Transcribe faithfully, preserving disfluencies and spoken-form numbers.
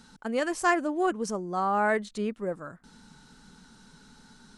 On the other side of the wood was a large, deep river.